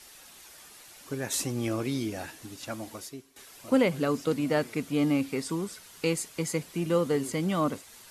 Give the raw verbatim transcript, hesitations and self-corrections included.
¿Cuál es la autoridad que tiene Jesús? Es ese estilo del Señor.